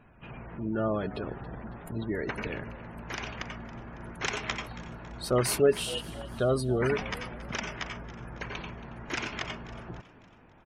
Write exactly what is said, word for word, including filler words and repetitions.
No, I don't. He's right there. So switch does work.